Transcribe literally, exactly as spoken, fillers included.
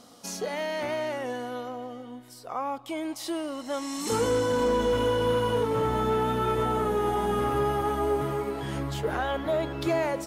Talking to the moon, trying to get